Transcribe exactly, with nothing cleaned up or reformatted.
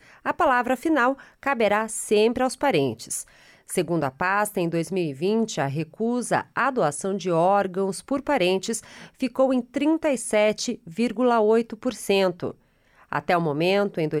A palavra final caberá sempre aos parentes. Segundo a pasta, em dois mil e vinte, a recusa à doação de órgãos por parentes ficou em trinta e sete vírgula oito por cento. Até o momento, em